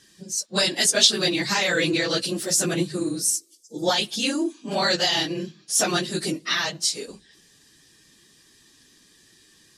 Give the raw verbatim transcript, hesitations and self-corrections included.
when, especially when you're hiring, you're looking for somebody who's like you more than someone who can add to.